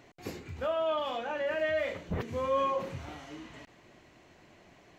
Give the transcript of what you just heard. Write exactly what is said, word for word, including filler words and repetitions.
No, dale, dale. Tiempo.